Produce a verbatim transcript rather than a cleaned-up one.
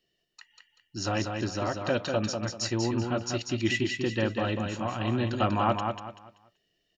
Seit besagter Transaktion hat sich die Geschichte der beiden Vereine dramatisch